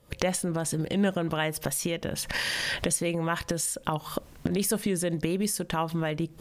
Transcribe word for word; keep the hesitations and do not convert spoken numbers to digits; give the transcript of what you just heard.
dessen, was im Inneren bereits passiert ist. Deswegen macht es auch nicht so viel Sinn, Babys zu taufen, weil die